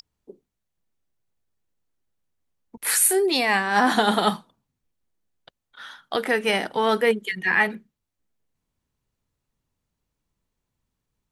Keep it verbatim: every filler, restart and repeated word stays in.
不是鸟。OK OK，我跟你讲答案。